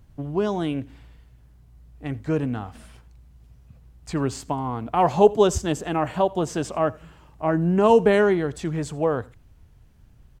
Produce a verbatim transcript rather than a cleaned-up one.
willing and good enough to respond. Our hopelessness and our helplessness are, are no barrier to His work.